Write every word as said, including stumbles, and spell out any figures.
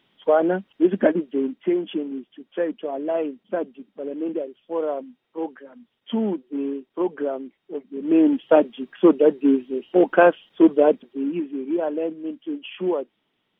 Botswana. Basically, the intention is to try to align S A D C Parliamentary Forum programs to the programs of the main S A D C so that there is a focus, so that there is a realignment to ensure